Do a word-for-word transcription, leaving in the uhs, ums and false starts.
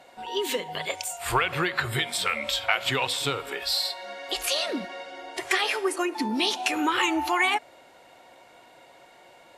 even, but it's... Frederick Vincent, at your service. It's him! The guy who was going to make your mind forever!